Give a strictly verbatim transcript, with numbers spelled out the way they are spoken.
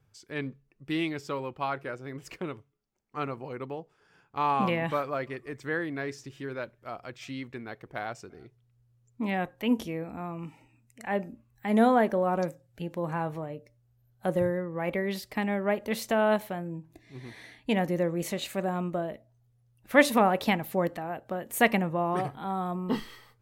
And being a solo podcast, I think that's kind of unavoidable. Um, yeah. But like it, it's very nice to hear that uh, achieved in that capacity. Yeah, thank you. Um, I I know like a lot of people have like other writers kind of write their stuff and mm-hmm. you know do their research for them. But first of all, I can't afford that. But second of all, um,